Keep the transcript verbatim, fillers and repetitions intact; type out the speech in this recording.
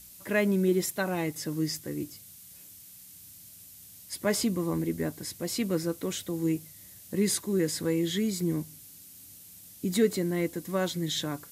по крайней мере, старается выставить. Спасибо вам, ребята, спасибо за то, что вы, рискуя своей жизнью, идете на этот важный шаг.